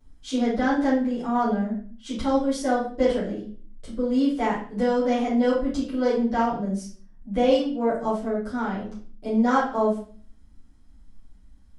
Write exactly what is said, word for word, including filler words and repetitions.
She had done them the honor, she told herself bitterly, to believe that, though they had no particular endowments, they were of her kind, and not of